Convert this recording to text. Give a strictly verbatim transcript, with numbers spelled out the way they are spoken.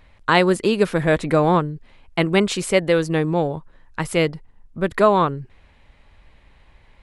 I was eager for her to go on, and when she said there was no more, I said, "But go on."